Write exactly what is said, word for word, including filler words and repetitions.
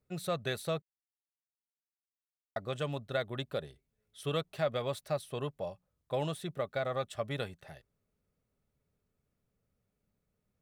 ଅଧିକାଂଶ ଦେଶ କାଗଜ ମୁଦ୍ରାଗୁଡ଼ିକରେ ସୁରକ୍ଷା ବ୍ୟବସ୍ଥା ସ୍ୱରୂପ କୌଣସି ପ୍ରକାରର ଛବି ରହିଥାଏ ।